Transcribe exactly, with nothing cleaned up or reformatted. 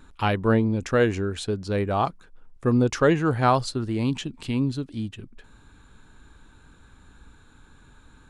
"I bring the treasure," said Zadok, "from the treasure house of the ancient kings of Egypt."